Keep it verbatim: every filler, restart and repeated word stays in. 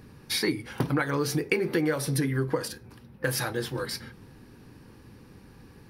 See, I'm not going to listen to anything else until you request it. That's how this works.